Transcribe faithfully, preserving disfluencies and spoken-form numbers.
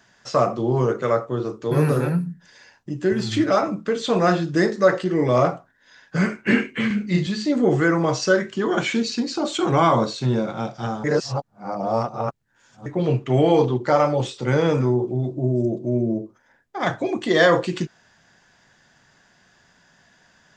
caçador, aquela coisa toda, né? Uhum. Então eles Uhum. tiraram um personagem dentro daquilo lá e desenvolveram uma série que eu achei sensacional, assim, a, a, a, a- como um todo, o cara mostrando o, o, o, ah, como que é, o que que